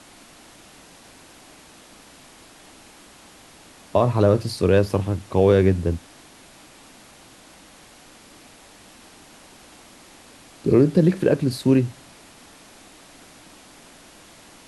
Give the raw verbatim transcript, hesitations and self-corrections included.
اه الحلويات السورية الصراحة قوية جدا. لو انت ليك في الاكل السوري.